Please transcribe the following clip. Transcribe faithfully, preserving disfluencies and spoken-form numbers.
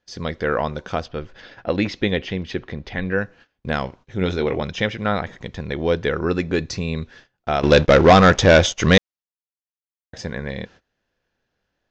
seem like they're on the cusp of at least being a championship contender. Now, who knows if they would have won the championship or not? I could contend they would. They're a really good team, uh, led by Ron Artest, Jermaine Jackson, and they